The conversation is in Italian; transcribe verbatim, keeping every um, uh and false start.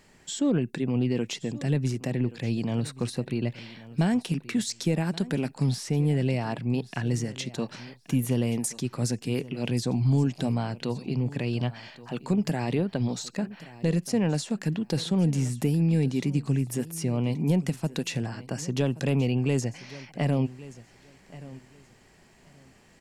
Solo il primo leader occidentale a visitare l'Ucraina lo scorso aprile, ma anche il più schierato per la consegna delle armi all'esercito di Zelensky, cosa che lo ha reso molto amato in Ucraina. Al contrario, da Mosca, le reazioni alla sua caduta sono di sdegno e di ridicolizzazione, niente affatto celata. Se già il premier inglese era un